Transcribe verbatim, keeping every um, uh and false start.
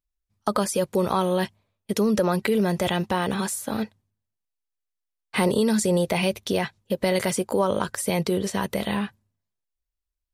akasiapun alle ja tuntemaan kylmän terän päänahassaan. Hän inhosi niitä hetkiä ja pelkäsi kuollakseen tylsää terää.